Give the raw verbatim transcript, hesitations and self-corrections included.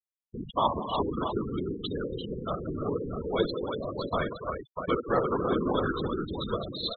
But preferably one or two discussions.